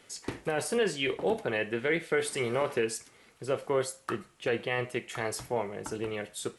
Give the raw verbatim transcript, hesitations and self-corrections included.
Now, as soon as you open it, the very first thing you notice is, of course, the gigantic transformer. It's a linear